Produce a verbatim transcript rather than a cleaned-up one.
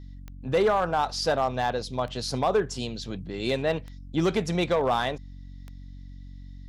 They are not set on that as much as some other teams would be. And then you look at DeMeco Ryans.